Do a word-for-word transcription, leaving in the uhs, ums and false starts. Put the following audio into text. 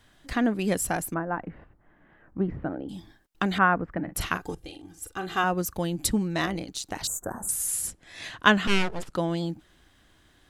kind of reassess my life recently on how I was going to tackle things, on how I was going to manage that stress, on how I was going